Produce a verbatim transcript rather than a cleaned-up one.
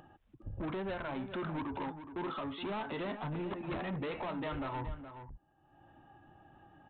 Urederra iturburuko ur-jauzia ere amildegiaren beheko aldean dago.